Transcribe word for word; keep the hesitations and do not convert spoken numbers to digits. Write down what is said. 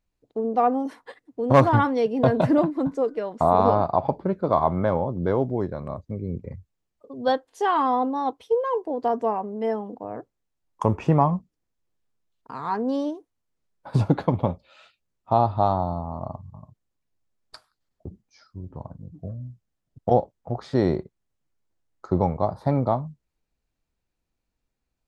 음, 나는 우는 사람 얘기는 들어본 적이 없어. 아, 아, 파프리카가 안 매워? 매워 보이잖아, 생긴 게. 맵지 않아. 피망보다도 안 매운걸? 그럼 피망? 아니, 잠깐만. 하하. 고추도 아니고. 어, 혹시 그건가? 생강?